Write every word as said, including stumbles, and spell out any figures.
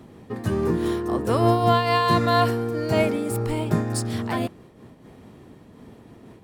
Although I am a lady's page, I